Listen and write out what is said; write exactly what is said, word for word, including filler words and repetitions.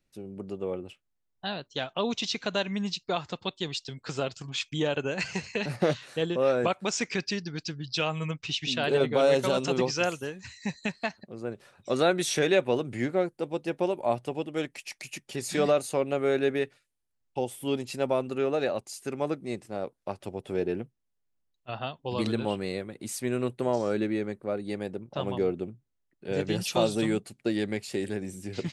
Burada da vardır. Evet ya, avuç içi kadar minicik bir ahtapot yemiştim kızartılmış bir yerde. Yani Vay. bakması kötüydü bütün bir canlının pişmiş halini Evet, bayağı görmek ama canlı bir tadı otuz. güzeldi. O zaman, o zaman biz şöyle yapalım. Büyük ahtapot yapalım. Ahtapotu böyle küçük küçük kesiyorlar. Sonra böyle bir tostluğun içine bandırıyorlar ya. Atıştırmalık niyetine ahtapotu verelim. Aha, Bildim o olabilir. yemeği. İsmini unuttum ama öyle bir yemek var. Yemedim ama Tamam. gördüm. Ee, Dediğin biraz fazla çözdüm. YouTube'da yemek şeyler izliyorum.